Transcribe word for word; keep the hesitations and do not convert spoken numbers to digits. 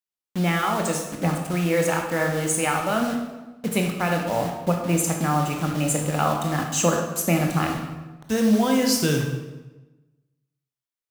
now, just now three years after I released the album, it's incredible what these technology companies have developed in that short span of time. Then why is the